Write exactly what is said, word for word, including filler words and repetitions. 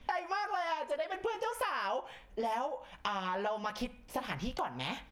ใจมากเลยอ่ะจะได้เป็นเพื่อนเจ้าสาวแล้วอ่าเรามาคิดสถานที่ก่อนไหม